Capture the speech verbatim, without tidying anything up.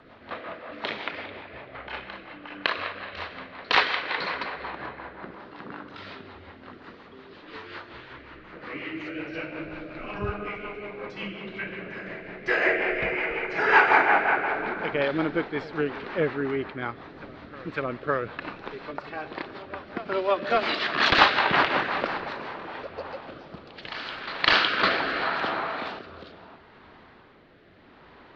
Okay, I'm going to book this rig every week now, until I'm pro. Here comes Cad for the World Cup.